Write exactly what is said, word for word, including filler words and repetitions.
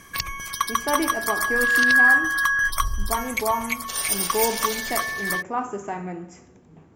He studied about Teo Chee Hean, Bani Buang and Goh Boon Teck in the class assignment.